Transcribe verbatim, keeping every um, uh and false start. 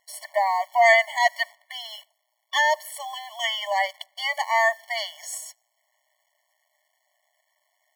God, for it had to be absolutely, like, in our face.